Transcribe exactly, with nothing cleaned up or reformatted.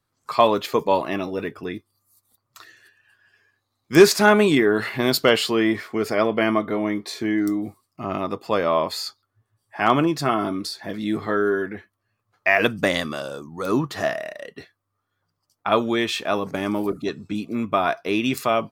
college football analytically. This time of year, and especially with Alabama going to uh, the playoffs, how many times have you heard Alabama Roll Tide? I wish Alabama would get beaten by eighty-five